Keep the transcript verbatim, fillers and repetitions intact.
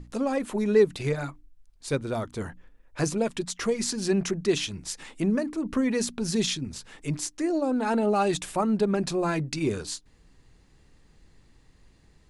"The life we lived here," said the doctor, "has left its traces in traditions, in mental predispositions, in still unanalyzed fundamental ideas."